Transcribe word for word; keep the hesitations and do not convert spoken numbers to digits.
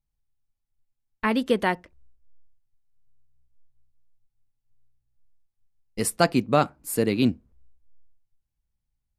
Ariketak. Ez dakit ba, zer egin.